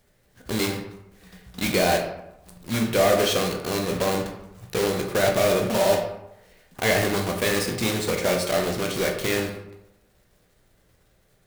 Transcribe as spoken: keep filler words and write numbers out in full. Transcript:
I mean, you got Yu Darvish on, on the bump, throwing the crap out of the ball. I got him on my fantasy team, so I try to start him as much as I can.